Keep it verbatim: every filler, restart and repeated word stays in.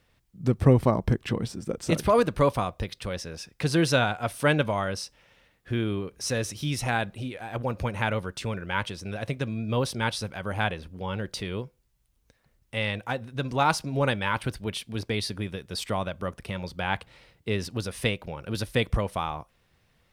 the profile pic choices. That's it's probably the profile pic choices, because there's a, a friend of ours who says he's had he at one point had over two hundred matches, and I think the most matches I've ever had is one or two. And I the last one I matched with, which was basically the, the straw that broke the camel's back, is was a fake one. It was a fake profile.